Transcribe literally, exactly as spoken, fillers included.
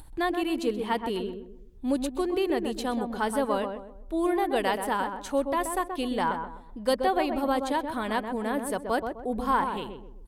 रत्नागिरी जिल्ह्यातील मुचकुंदी नदीच्या मुखाजवळ पूर्णगडाचा छोटासा किल्ला गतवैभवाच्या खाणाखुणा जपत उभा आहे.